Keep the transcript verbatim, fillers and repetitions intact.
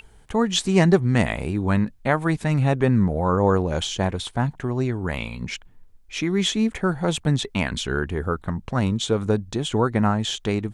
Towards the end of May, when everything had been more or less satisfactorily arranged, she received her husband's answer to her complaints of the disorganized state of